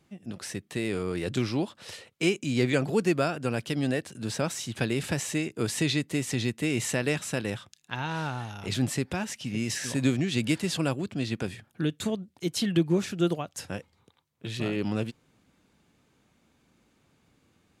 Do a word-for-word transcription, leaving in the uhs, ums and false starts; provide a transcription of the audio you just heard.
Donc c'était euh, il y a deux jours. Et il y a eu un gros débat dans la camionnette de savoir s'il fallait effacer euh, C G T, C G T et salaire, salaire. Ah. Et je ne sais pas ce qu'il est, ce que c'est devenu. J'ai guetté sur la route, mais j'ai pas vu. Le tour est-il de gauche ou de droite ? Ouais. J'ai ouais. mon avis.